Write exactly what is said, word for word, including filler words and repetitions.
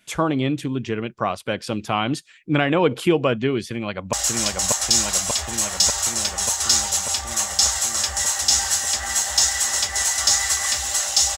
turning into legitimate prospects sometimes. And then I know Akil Baddoo is hitting like a butt, hitting like a butt, hitting like a butt, hitting like a butt, hitting like a butt, hitting like a butt.